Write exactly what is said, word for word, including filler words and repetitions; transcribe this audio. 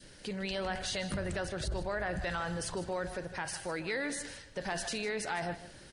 In re-election for the Galesburg School Board. I've been on the school board for the past four years. The past two years, I have